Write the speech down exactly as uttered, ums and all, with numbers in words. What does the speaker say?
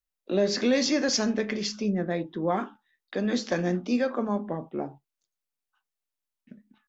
L'església de Santa Cristina d'Aituà, que no és tan antiga com el poble.